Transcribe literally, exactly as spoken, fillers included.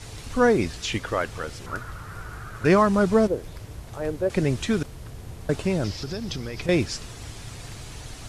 Praised, she cried presently. They are my brothers. I am beckoning to them I can for them to make haste.